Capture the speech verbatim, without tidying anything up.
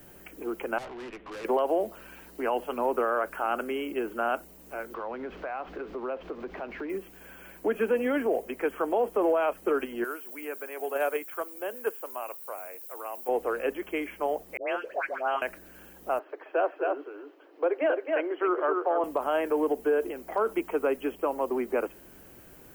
who cannot read at grade level. We also know that our economy is not uh, growing as fast as the rest of the countries, which is unusual because for most of the last thirty years, we have been able to have a tremendous amount of pride around both our educational and economic uh, successes. But again, again things are, are falling behind a little bit, in part because I just don't know that we've got a